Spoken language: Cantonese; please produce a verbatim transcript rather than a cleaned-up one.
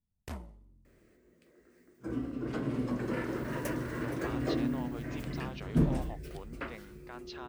架車我去尖沙咀科學館勁間餐